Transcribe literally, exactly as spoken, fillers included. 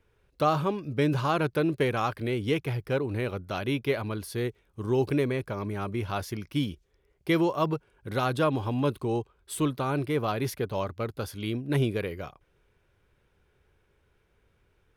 تاہم، بیندہارتن پیراک نے یہ کہہ کر انہیں غداری کے عمل سے روکنے میں کامیابی حاصل کی کہ وہ اب راجہ محمد کو سلطان کے وارث کے طور پر تسلیم نہیں کرے گا۔